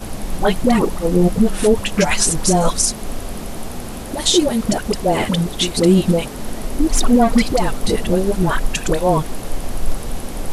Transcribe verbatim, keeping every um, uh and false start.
I doubt they will all afford to dress themselves. As she went up to bed on the Tuesday evening, Miss Bronte doubted whether the match would go on.